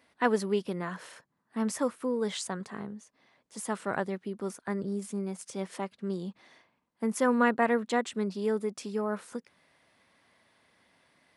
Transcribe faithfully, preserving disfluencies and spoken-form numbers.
I was weak enough. I'm so foolish sometimes to suffer other people's uneasiness to affect me, and so my better judgment yielded to your affliction.